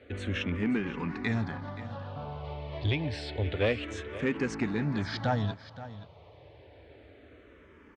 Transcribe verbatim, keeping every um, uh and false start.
zwischen Himmel und Erde. Links und rechts fällt das Gelände steil.